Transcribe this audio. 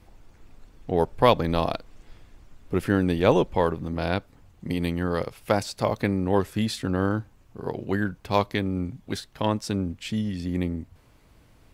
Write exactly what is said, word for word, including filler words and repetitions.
Or probably not. But if you're in the yellow part of the map, meaning you're a fast-talking Northeasterner or a weird-talking Wisconsin cheese-eating